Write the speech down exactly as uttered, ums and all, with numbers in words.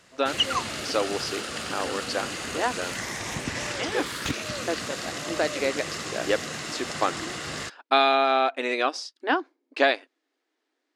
done. So we'll see how it works out. Yeah. But, uh, yeah. That's good. I'm glad you guys got to do that. Yep. Super fun. Uh, anything else? No. Okay.